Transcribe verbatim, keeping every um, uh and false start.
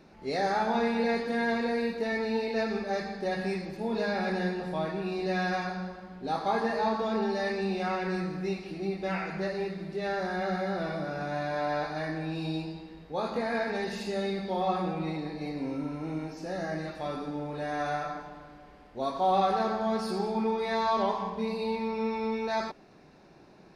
يا ويلتى ليتني لم أتخذ فلانا خليلا لقد أضلني عن الذكر بعد إذ جاءني وكان الشيطان للإنسان خذولا وقال الرسول يا رب إن